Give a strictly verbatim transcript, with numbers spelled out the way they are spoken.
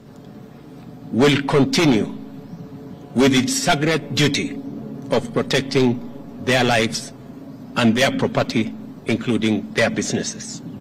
will continue with its sacred duty of protecting their lives and their property, including their businesses.